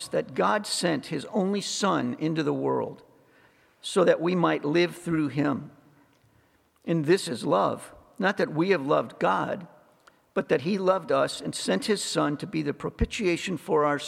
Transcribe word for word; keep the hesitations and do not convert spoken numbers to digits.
that God sent his only Son into the world so that we might live through him. And this is love, not that we have loved God, but that he loved us and sent his Son to be the propitiation for our